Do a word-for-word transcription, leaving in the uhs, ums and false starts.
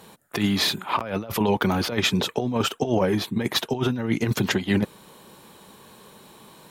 These higher-level organizations almost always mixed ordinary infantry units